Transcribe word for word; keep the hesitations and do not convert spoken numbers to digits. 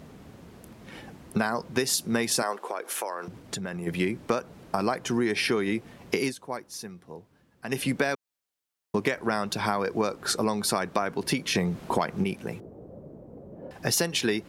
Now, this may sound quite foreign to many of you, but I'd like to reassure you it is quite simple, and if you bear with me, we'll get round to how it works alongside Bible teaching quite neatly. Essentially,